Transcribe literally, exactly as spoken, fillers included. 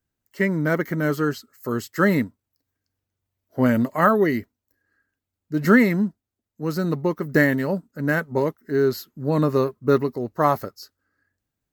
King Nebuchadnezzar's first dream. When are we? The dream was in the book of Daniel, and that book is one of the biblical prophets.